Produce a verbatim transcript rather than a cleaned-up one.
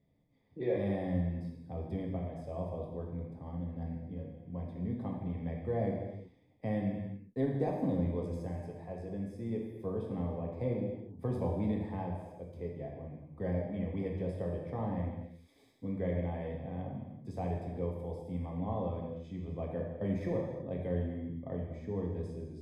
Yeah. And I was doing it by myself. I was working a ton, and then you know went to a new company and met Greg. And there definitely was a sense of hesitancy at first when I was like, hey, first of all, we didn't have a kid yet when Greg, you know, we had just started trying when Greg and I um, decided to go full steam on Lalo, and she was like, are, are you sure? Like, are you, are you sure this is